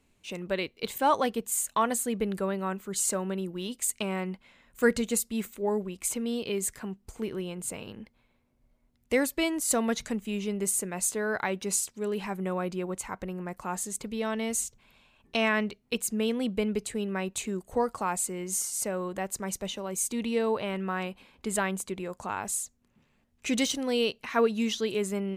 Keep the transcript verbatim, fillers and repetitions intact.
But it, it felt like it's honestly been going on for so many weeks, and for it to just be four weeks to me is completely insane. There's been so much confusion this semester, I just really have no idea what's happening in my classes, to be honest. And it's mainly been between my two core classes, so that's my specialized studio and my design studio class. Traditionally, how it usually is in